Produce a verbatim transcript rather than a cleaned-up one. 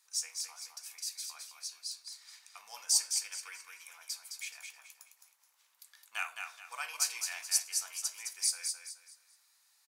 the same time into three sixty-five users, and one that's simply going to bring me the item from SharePoint. Now, what I need to do next is I need to move this over